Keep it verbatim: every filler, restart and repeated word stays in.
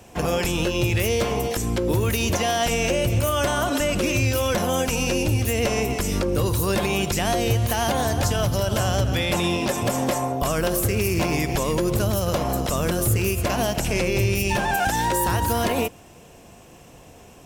रे उड़ी जाए कणा मेघी ओढ़णी रे तोहली जाए ता चहला बेणी अलसी बौद कलसी काखे सागरे